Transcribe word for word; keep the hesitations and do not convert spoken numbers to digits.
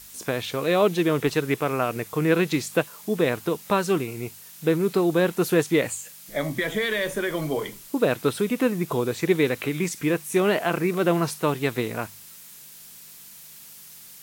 Special e oggi abbiamo il piacere di parlarne con il regista Uberto Pasolini. Benvenuto Uberto su S B S. È un piacere essere con voi. Uberto, sui titoli di coda si rivela che l'ispirazione arriva da una storia vera.